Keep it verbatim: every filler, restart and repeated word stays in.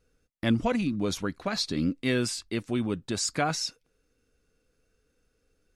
And what he was requesting is if we would discuss